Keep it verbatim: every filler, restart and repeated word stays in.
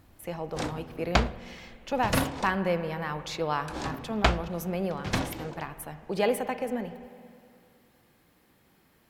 siahol do mnohých firiem. Čo vás pandémia naučila a v čom vám možno zmenila systém práce? Udiali sa také zmeny?